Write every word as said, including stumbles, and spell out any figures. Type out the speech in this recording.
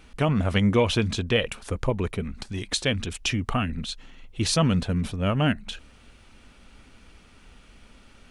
Gunn having got into debt with the publican to the extent of two pounds, he summoned him for the amount.